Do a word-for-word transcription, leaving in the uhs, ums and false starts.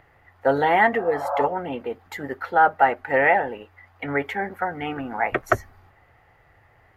The land was donated to the club by Pirelli in return for naming rights.